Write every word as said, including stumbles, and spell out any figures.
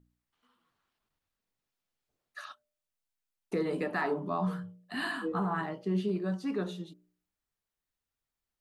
给人一个大拥抱啊，这是一个这个是